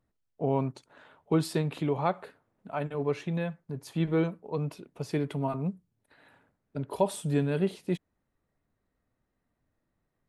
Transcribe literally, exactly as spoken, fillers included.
und holst dir ein Kilo Hack, eine Aubergine, eine Zwiebel und passierte Tomaten. Dann kochst du dir eine richtig